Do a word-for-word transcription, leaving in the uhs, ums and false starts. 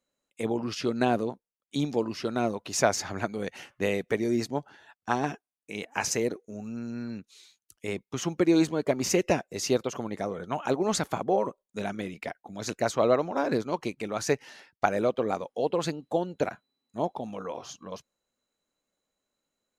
evolucionado, involucionado, quizás hablando de, de periodismo, a eh, hacer un, eh, pues un periodismo de camiseta de ciertos comunicadores, ¿no? Algunos a favor de la América, como es el caso de Álvaro Morales, ¿no? Que, que lo hace para el otro lado. Otros en contra, ¿no? Como los, los